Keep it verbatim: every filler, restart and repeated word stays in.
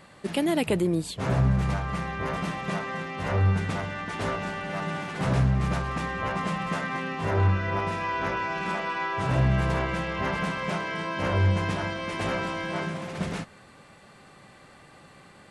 Le Canal Académie.